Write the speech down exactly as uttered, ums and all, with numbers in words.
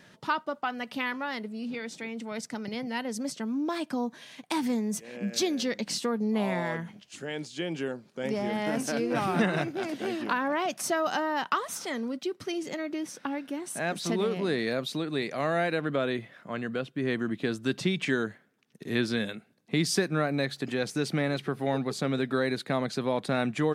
pop up on the camera, and if you hear a strange voice coming in, that is Mister Michael Evans, yeah. Ginger extraordinaire. Oh, trans ginger. Thank yes, you. Yes, you are. Thank you. All right. So, uh, Austin, would you please introduce our guest Absolutely. Today? Absolutely. All right, everybody, on your best behavior, because the teacher is in. He's sitting right next to Jess. This man has performed with some of the greatest comics of all time. Jordan